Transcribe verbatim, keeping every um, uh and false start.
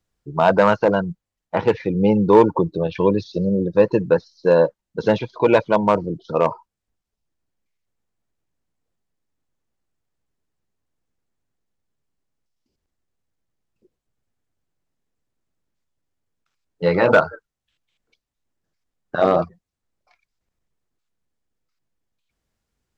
ما عدا مثلا اخر فيلمين دول كنت مشغول السنين اللي فاتت، بس بس انا شفت كل افلام مارفل بصراحه. يا جدع. اه.